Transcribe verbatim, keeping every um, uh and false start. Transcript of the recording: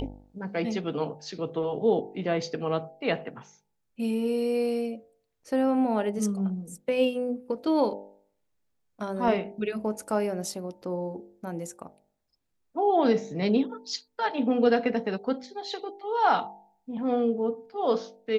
なんか一部の仕事を依頼してもらってやってます。へえ、それはもうあれですか、うん、スペイン語とあの、はい、両方使うような仕事なんですか？そうですね。日本しか日本語だけだけど、こっちの仕事は日本語とスペ